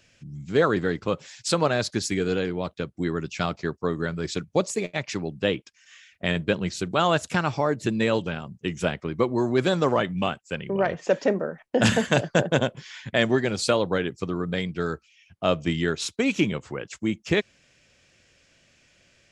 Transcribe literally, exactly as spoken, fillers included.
Very, very close. Someone asked us the other day, we walked up, we were at a childcare program. They said, what's the actual date? And Bentley said, well, that's kind of hard to nail down exactly, but we're within the right month anyway. Right, September. And we're going to celebrate it for the remainder of the year. Speaking of which, we kick